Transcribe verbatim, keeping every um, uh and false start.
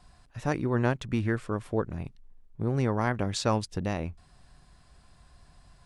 I thought you were not to be here for a fortnight. We only arrived ourselves today.